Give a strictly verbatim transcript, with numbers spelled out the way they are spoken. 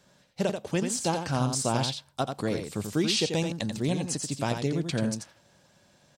Hit up quince.com slash upgrade for free shipping and three sixty-five day returns.